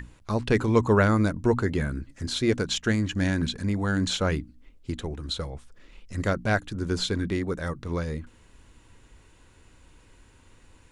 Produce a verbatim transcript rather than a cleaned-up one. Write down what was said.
"I'll take a look around that brook again and see if that strange man is anywhere in sight," he told himself, and got back to the vicinity without delay.